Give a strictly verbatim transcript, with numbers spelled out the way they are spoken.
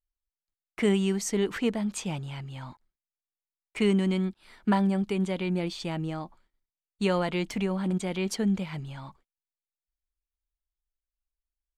그 이웃을 회방치 아니하며 그 눈은 망령된 자를 멸시하며 여호와를 두려워하는 자를 존대하며